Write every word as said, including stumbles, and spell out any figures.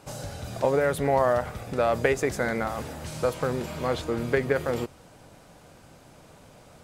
Over there is more the basics, and uh, that's pretty much the big difference.